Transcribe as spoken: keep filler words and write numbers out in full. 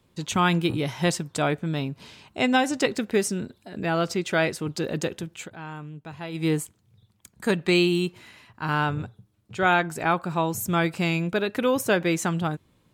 to try and get your hit of dopamine. And those addictive personality traits or d- addictive um, behaviours could be um, drugs, alcohol, smoking, but it could also be sometimes